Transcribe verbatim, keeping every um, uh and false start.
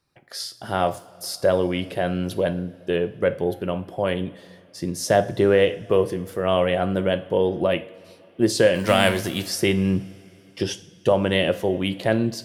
have stellar weekends when the Red Bull's been on point. Seen Seb do it, both in Ferrari and the Red Bull. Like, there's certain drivers that you've seen just dominate a full weekend.